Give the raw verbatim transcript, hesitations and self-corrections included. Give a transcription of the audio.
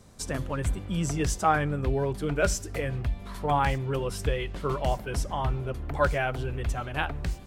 standpoint, it's the easiest time in the world to invest in prime real estate for office on the Park Avenue in Midtown Manhattan.